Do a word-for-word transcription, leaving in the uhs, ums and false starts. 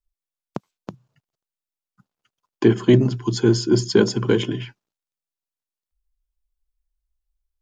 Der Friedensprozess ist sehr zerbrechlich.